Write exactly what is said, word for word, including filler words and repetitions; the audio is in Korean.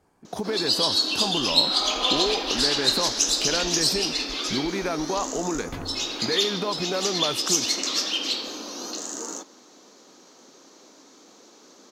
코벳에서 텀블러, 오랩에서 계란 대신 요리란과 오믈렛, 내일 더 빛나는 마스크